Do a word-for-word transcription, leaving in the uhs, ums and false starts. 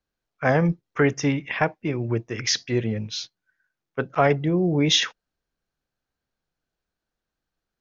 I am pretty happy with the experience, but I do wish